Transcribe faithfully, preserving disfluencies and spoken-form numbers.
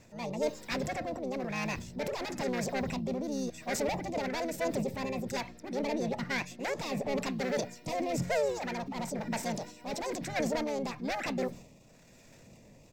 naye anditota ko kuminya mu runana batuga amata emoji obukadde bubiri osobora kutegera abantu bali sente zifaanana zitya byembera byebyo aha letters obukadde bubiri tayo emoji abana abasiri bakubasente okimanyi nti trolls ziba mwenda n'obukadde